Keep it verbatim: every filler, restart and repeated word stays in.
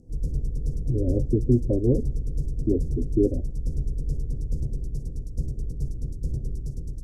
Me haces un favor, los que quieras.